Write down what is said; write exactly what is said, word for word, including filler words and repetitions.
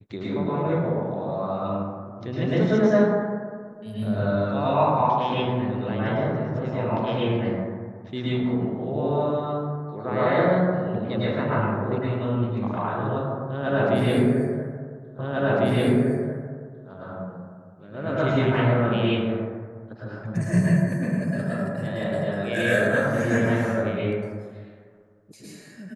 kiểu có cái bộ trên Netflix á, có phim lại nhất sẽ là phim này, phim của của Ryan cũng nhận được phản ảnh của Liên Minh Huyền Thoại luôn á. Đó là phim đó là phim đó là phim hay hơn là game.